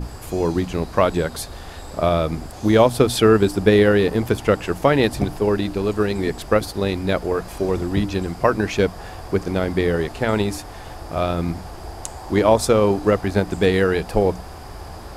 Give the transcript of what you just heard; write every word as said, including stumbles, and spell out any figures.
for regional projects. Um, we also serve as the Bay Area Infrastructure Financing Authority, delivering the express lane network for the region in partnership with the nine Bay Area counties. Um, we also represent the Bay Area Toll